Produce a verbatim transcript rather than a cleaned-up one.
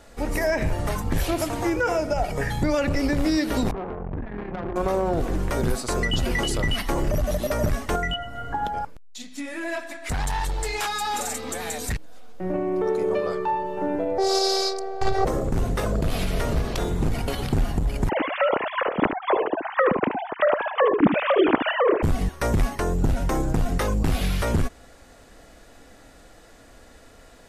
Por quê? Não consegui nada. Meu arqui-inimigo. Não, não, não. Eu vi essa cena antes de pensar. Ok, vamos lá.